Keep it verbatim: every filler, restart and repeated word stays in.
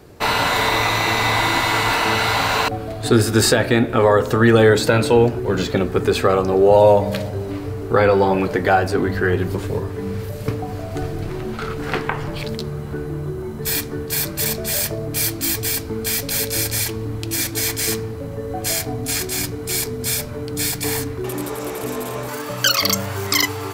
So this is the second of our three layer stencil. We're just gonna put this right on the wall, right along with the guides that we created before.